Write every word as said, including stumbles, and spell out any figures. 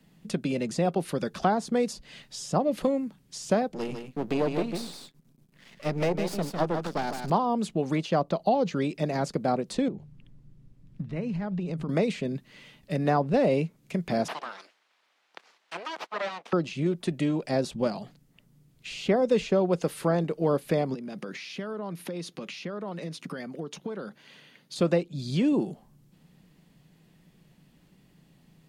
to be an example for their classmates, some of whom, sadly, will be obese. And maybe some other class moms will reach out to Audrey and ask about it too. They have the information, and now they can pass it on. And that's what I encourage you to do as well. Share the show with a friend or a family member. Share it on Facebook. Share it on Instagram or Twitter so that you